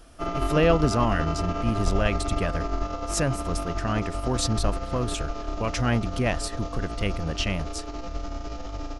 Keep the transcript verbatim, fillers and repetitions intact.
He flailed his arms and beat his legs together, senselessly trying to force himself closer while trying to guess who could have taken the chance.